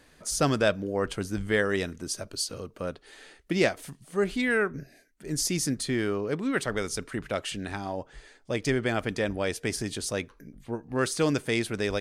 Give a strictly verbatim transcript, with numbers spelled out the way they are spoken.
Some of that more towards the very end of this episode. But but yeah, for, for here in season two, we were talking about this in pre-production, how like David Benioff and Dan Weiss basically just like we're, we're still in the phase where they like